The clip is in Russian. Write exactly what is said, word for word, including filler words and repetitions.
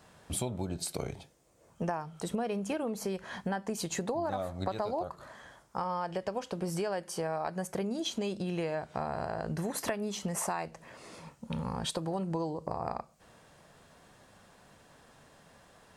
семьсот будет стоить. Да, то есть мы ориентируемся на тысячу долларов, да, потолок, для того, чтобы сделать одностраничный или двухстраничный сайт, чтобы он был